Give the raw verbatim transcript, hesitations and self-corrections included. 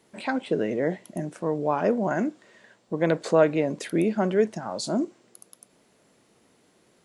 calculator, and for Y one we're going to plug in three hundred thousand